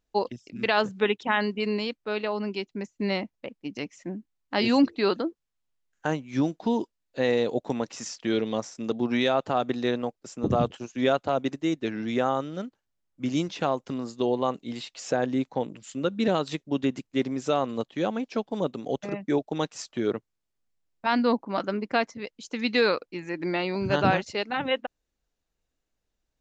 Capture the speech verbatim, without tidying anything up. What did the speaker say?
O Kesinlikle. biraz böyle kendini dinleyip böyle onun geçmesini bekleyeceksin. Ha, Jung Kesinlikle. diyordun. Ha, Jung'u e, okumak istiyorum aslında. Bu rüya tabirleri noktasında, daha doğrusu rüya tabiri değil de rüyanın bilinçaltımızda olan ilişkiselliği konusunda birazcık bu dediklerimizi anlatıyor ama hiç okumadım. Oturup Evet. bir okumak istiyorum. Ben de okumadım. Birkaç vi- işte video izledim yani Hı Jung'a dair hı. şeyler ve